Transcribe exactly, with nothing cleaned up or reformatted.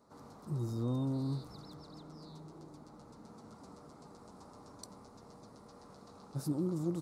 So. Das ist ein ungewohntes